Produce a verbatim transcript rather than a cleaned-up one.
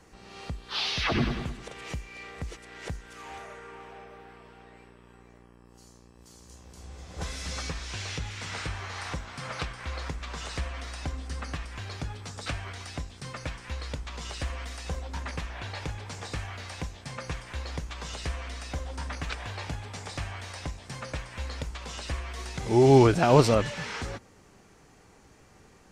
Ooh, that was a